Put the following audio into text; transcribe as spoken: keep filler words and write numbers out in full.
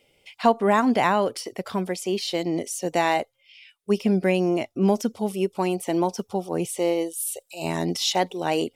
help round out the conversation so that we can bring multiple viewpoints and multiple voices and shed light